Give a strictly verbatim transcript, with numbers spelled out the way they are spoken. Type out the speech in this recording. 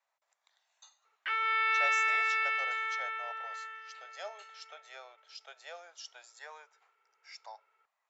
Часть речи, которая отвечает на вопросы «что делают», «что делают», «что делает», «что сделает», «что».